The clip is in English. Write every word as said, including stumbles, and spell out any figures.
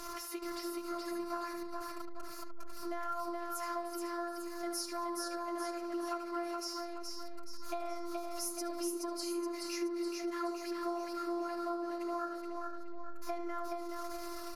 Now it's healthier and stronger, and I can be upright and still be able to contribute and help people who I love more. And now, and now,